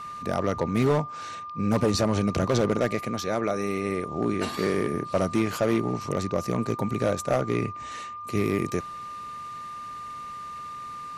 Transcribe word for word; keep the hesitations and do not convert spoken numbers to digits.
de hablar conmigo, no pensamos en otra cosa. Es verdad que es que no se habla de, uy, es que para ti, Javi, uf, la situación, qué complicada está, que, que te